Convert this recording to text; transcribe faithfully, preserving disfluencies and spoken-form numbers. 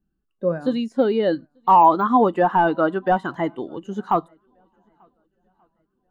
对啊，智力测验哦，然后我觉得还有一个就不要想太多，就是靠